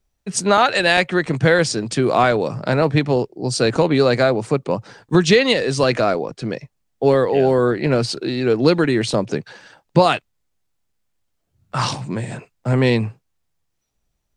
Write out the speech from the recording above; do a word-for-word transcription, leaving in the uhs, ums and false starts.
It's not an accurate comparison to Iowa. I know people will say, Colby, you like Iowa football. Virginia is like Iowa to me, or yeah. or you know, you know, Liberty or something. But oh man, I mean,